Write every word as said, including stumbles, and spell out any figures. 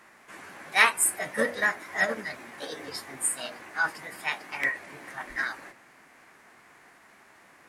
"That's a good luck omen," the Englishman said, after the fat Arab had gotten up.